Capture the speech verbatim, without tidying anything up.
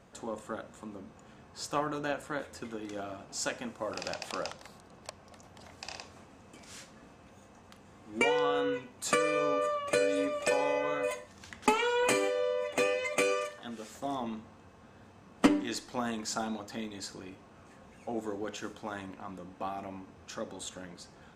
twelfth fret, from the start of that fret to the uh, second part of that fret. One, two, three, four, and the thumb is playing simultaneously over what you're playing on the bottom treble strings.